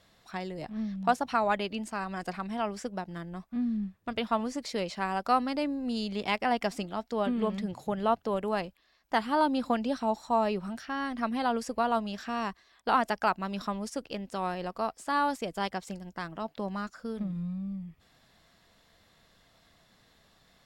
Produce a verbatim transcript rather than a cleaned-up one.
ใครเลยอ่ะเพราะสภาวะ dead inside มันอาจจะทำให้เรารู้สึกแบบนั้นเนาะมันเป็นความรู้สึกเฉยชาแล้วก็ไม่ได้มี react อะไรกับสิ่งรอบตัวรวมถึงคนรอบตัวด้วยแต่ถ้าเรามีคนที่เขาคอยอยู่ข้างๆทำให้เรารู้สึกว่าเรามีค่าเราอาจจะกลับมามีความรู้สึก enjoy แล้วก็เศร้าเสียใจกับสิ่งต่างๆรอบตัวมากขึ้น